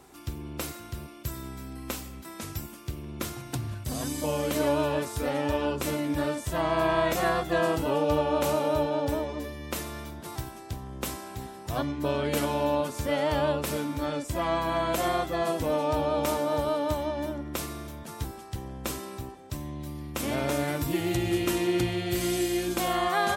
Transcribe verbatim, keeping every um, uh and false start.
Humble yourselves in the sight of the Lord. Humble yourselves in the sight of the Lord. And He shall